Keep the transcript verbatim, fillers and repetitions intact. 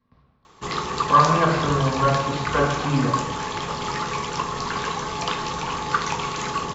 Помешанные на чистоте.